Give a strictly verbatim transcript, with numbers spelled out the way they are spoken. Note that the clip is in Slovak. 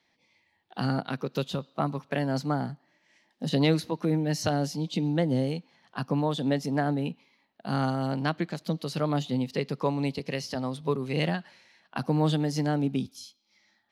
a ako to, čo Pán Boh pre nás má. Že neuspokojíme sa s ničím menej, ako môže medzi nami a napríklad v tomto zhromaždení, v tejto komunite kresťanov zboru Viera, ako môže medzi nami byť.